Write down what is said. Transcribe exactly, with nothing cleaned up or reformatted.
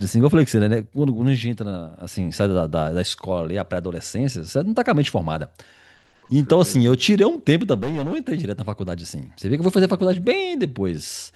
Assim, igual eu falei com você, né? Quando, quando a gente entra, na- assim, sai da, da, da escola ali, a pré-adolescência, você não tá com a mente formada. Com Então, assim, certeza. eu tirei um tempo também, eu não entrei direto na faculdade assim. Você vê que eu fui fazer faculdade bem depois.